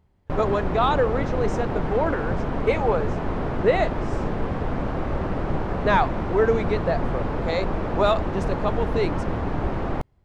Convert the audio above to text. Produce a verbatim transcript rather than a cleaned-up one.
But when God originally set the borders, it was this. Now, where do we get that from, okay? Well, just a couple things.